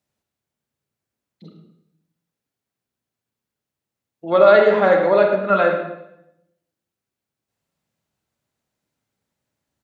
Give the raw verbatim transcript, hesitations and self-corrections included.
ولا أي حاجة، ولا كأننا لعبنا.